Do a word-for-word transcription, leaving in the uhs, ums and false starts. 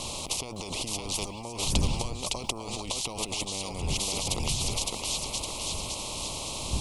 said that he was the most, the most unutterably selfish man in his family.